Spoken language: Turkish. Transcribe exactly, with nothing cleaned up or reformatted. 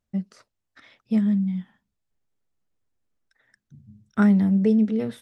Evet. Yani aynen beni biliyorsun.